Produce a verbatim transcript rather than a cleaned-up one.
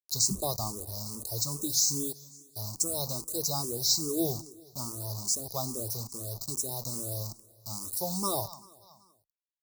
这是报道我们台中地区呃重要的客家人事物，呃相关的这个客家的呃风貌。